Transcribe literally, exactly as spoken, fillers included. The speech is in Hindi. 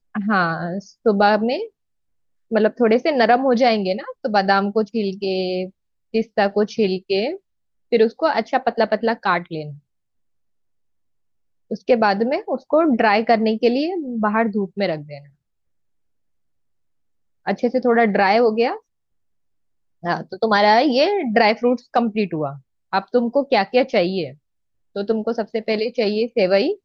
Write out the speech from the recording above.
हाँ, सुबह में मतलब थोड़े से नरम हो जाएंगे ना, तो बादाम को छील के, पिस्ता को छील के, फिर उसको अच्छा पतला पतला काट लेना। उसके बाद में उसको ड्राई करने के लिए बाहर धूप में रख देना। अच्छे से थोड़ा ड्राई हो गया। हाँ, तो तुम्हारा ये ड्राई फ्रूट्स कंप्लीट हुआ। अब तुमको क्या क्या चाहिए? तो तुमको सबसे पहले चाहिए सेवई।